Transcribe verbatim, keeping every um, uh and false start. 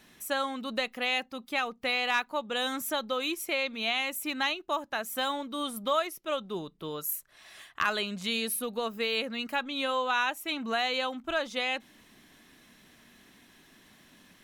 do decreto que altera a cobrança do I C M S na importação dos dois produtos. Além disso, o governo encaminhou à Assembleia um projeto